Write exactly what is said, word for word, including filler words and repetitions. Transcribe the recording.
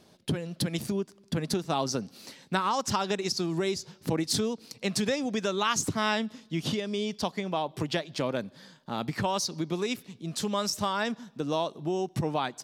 twenty-two thousand. Now, our target is to raise forty-two, and today will be the last time you hear me talking about Project Jordan, uh, because we believe in two months' time, the Lord will provide.